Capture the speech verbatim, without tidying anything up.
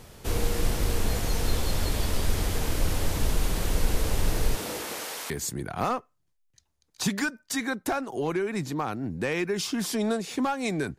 겠습니다. 지긋지긋한 월요일이지만 내일을 쉴 수 있는 희망이 있는